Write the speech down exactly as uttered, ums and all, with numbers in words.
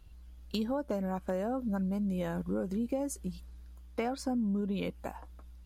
Hijo de Rafael Garmendia Rodríguez y Teresa Murrieta.